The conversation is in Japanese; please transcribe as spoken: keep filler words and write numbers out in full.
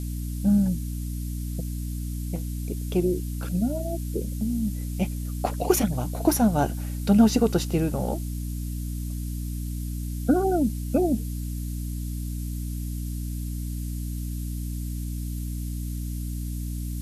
うん。やっていけるかなって。うん。え、ココさんはココさんはどんなお仕事してるの？うん、うん。